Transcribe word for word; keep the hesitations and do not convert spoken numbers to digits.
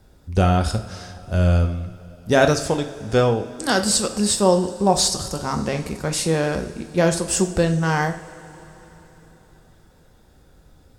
dagen. Um, ja, dat vond ik wel... Nou, het is, het is wel lastig eraan, denk ik. Als je juist op zoek bent naar